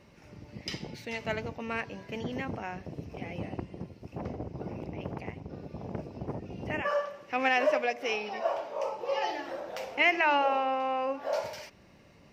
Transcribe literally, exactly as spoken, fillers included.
Gusto niya talaga kumain. Kanina pa. Kaya yan. Kain ka. Tara. Hama natin sa vlog sa inyo. Hello!